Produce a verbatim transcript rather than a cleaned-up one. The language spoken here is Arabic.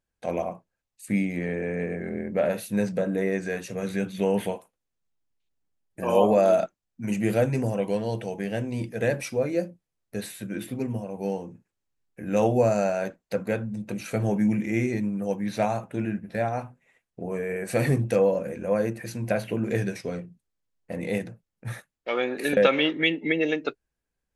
طالعة في آه، بقى ناس بقى اللي هي زي شبه زياد زازا، اللي اه. هو مش بيغني مهرجانات، هو بيغني راب شوية بس بأسلوب المهرجان. اللي هو انت بجد انت مش فاهم هو بيقول ايه، ان هو بيزعق طول البتاعة. وفاهم انت هو- اللي هو ايه، تحس ان انت عايز تقول له اهدى شوية، يعني اهدى طب انت كفاية. مين مين مين اللي انت